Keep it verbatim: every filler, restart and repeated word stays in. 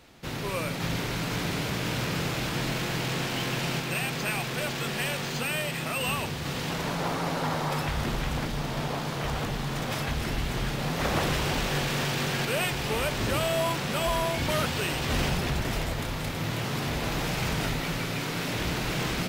foot. That's how piston heads say hello. Bigfoot shows no mercy.